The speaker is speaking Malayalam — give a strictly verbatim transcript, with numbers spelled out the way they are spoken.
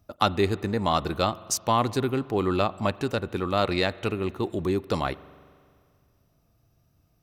അദ്ദേഹത്തിന്റെ മാതൃക സ്പാർജറുകൾ പോലുള്ള മറ്റു തരത്തിലുള്ള റിയാക്ടറുകൾക്ക് ഉപയുക്തമായി.